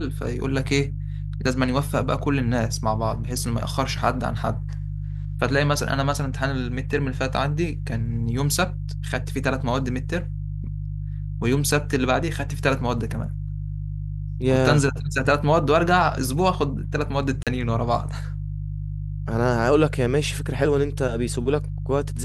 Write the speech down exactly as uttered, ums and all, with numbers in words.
فيقول لك ايه، لازم يوفق بقى كل الناس مع بعض بحيث انه ما يأخرش حد عن حد. فتلاقي مثلا انا مثلا امتحان الميد ترم اللي فات عندي كان يوم سبت خدت فيه ثلاث مواد ميد ترم، ويوم سبت اللي بعديه خدت فيه ثلاث مواد كمان. كنت يا انزل ادرس ثلاث مواد وارجع اسبوع اخد الثلاث مواد التانيين ورا بعض. انا هقول لك يا ماشي، فكره حلوه ان انت بيسيبوا لك وقت